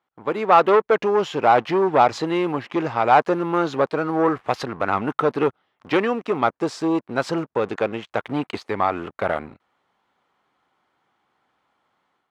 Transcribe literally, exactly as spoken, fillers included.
ؤری وادو پٮ۪ٹھٕ اوس راجیٖو وارسٕنے مُشکِل حالاتن منٛز وترن وول فصل بناونہٕ خٲطرٕ جنیوم کہِ مدتہٕ سۭتۍ نسل پٲدٕ کرنٕچ تکنیک استعمال کران۔